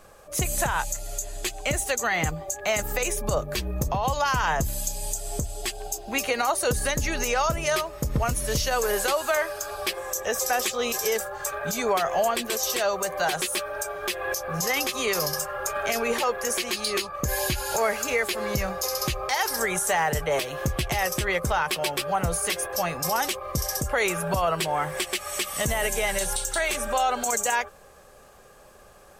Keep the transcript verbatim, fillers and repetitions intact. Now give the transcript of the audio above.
TikTok, Instagram, and Facebook, all live. We can also send you the audio once the show is over, especially if you are on the show with us. Thank you, and we hope to see you or hear from you every Saturday at three o'clock on one oh six point one Praise Baltimore. And that again is praise baltimore dot com.